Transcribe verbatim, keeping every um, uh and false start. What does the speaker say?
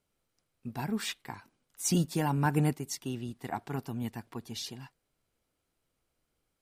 Baruška cítila magnetický vítr a proto mě tak potěšila.